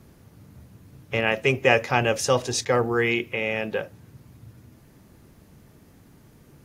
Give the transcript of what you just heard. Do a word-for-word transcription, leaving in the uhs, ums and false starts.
And I think that kind of self-discovery and